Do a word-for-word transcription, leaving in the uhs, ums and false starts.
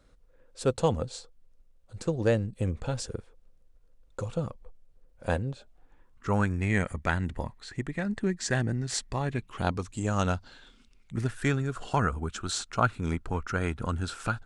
Sir Thomas, until then impassive, got up, and, drawing near a bandbox, he began to examine the spider crab of Guyana with a feeling of horror which was strikingly portrayed on his fat